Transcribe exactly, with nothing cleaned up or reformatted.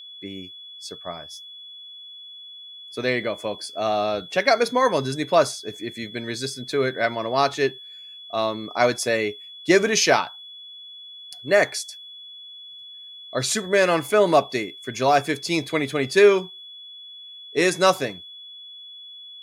be surprised. So there you go, folks. Uh, check out Miz Marvel on Disney Plus if if you've been resistant to it or haven't want to watch it. Um, I would say give it a shot. Next, our Superman on Film update for July fifteenth, twenty twenty-two is nothing